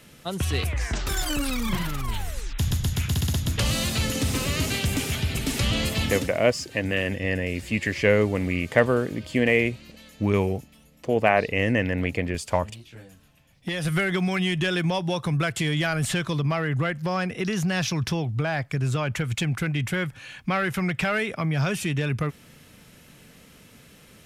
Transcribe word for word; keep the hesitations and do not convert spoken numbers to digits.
on six. Over to us, and then in a future show when we cover the Q and A, we'll pull that in, and then we can just talk to you. Yes, a very good morning, you Daily Mob. Welcome back to your Yarning Circle, the Murray Grapevine. It is National Talk Black. It is I, Trevor Tim, Trendy Trev, Murray from the Curry. I'm your host for your daily program.